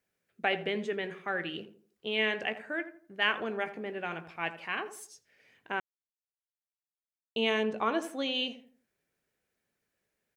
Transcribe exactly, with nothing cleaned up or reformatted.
by Benjamin Hardy. And I've heard that one recommended on a podcast. Um, and honestly,